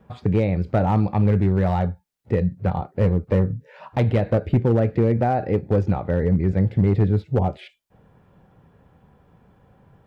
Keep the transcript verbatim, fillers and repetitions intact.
the games, but I'm I'm gonna be real. I did not. It, they, I get that people like doing that. It was not very amusing to me to just watch